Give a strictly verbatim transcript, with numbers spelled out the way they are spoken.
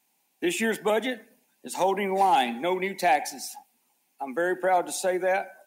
This year's budget is holding the line, no new taxes. I'm very proud to say that.